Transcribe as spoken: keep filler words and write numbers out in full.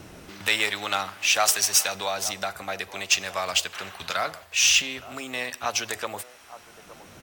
De ieri una și astăzi este a doua zi, dacă mai depune cineva, îl așteptăm cu drag și mâine adjudecăm